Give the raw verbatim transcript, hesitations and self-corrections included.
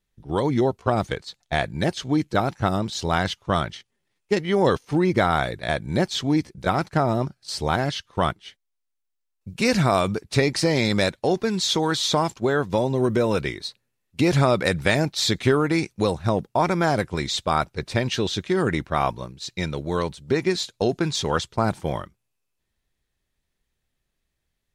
Grow your profits at netsuite.com slash crunch. Get your free guide at netsuite.com slash crunch. GitHub takes aim at open source software vulnerabilities. GitHub Advanced Security will help automatically spot potential security problems in the world's biggest open source platform.